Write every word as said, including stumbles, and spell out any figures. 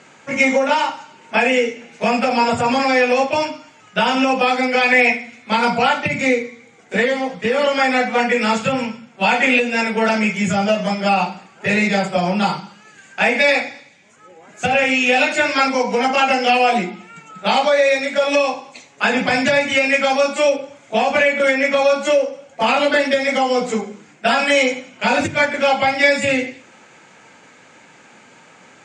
కూడా మరి కొంత మన సమన్వయ లోపం, దానిలో భాగంగానే మన పార్టీకి తీవ్రమైనటువంటి నష్టం వాటిల్లిందని కూడా మీకు ఈ సందర్భంగా తెలియజేస్తా ఉన్నా. అయితే సరే, ఈ ఎలక్షన్ మనకు గుణపాఠం కావాలి. రాబోయే ఎన్నికల్లో అది పంచాయతీ ఎన్నిక అవ్వచ్చు, కోఆపరేటివ్ ఎన్నిక అవ్వచ్చు, పార్లమెంట్ ఎన్నిక అవ్వచ్చు, దాన్ని కలిసికట్టుగా పనిచేసి